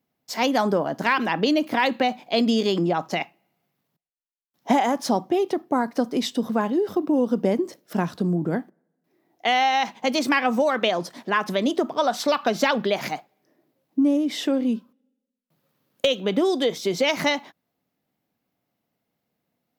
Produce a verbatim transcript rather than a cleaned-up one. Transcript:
Zij dan door het raam naar binnen kruipen en die ring jatten. Het zal Peterpark, dat is toch waar u geboren bent? Vraagt de moeder. Uh, het is maar een voorbeeld. Laten we niet op alle slakken zout leggen. Nee, sorry. Ik bedoel dus te zeggen...